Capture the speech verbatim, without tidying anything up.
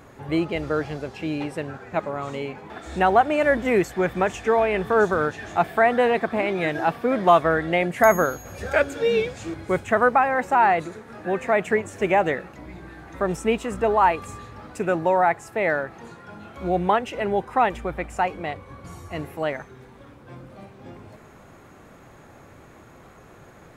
vegan versions of cheese and pepperoni. Now let me introduce, with much joy and fervor, a friend and a companion, a food lover named Trevor. That's me! With Trevor by our side, we'll try treats together. From Sneetch's Delights to the Lorax Fare, we'll munch and we'll crunch with excitement and flair.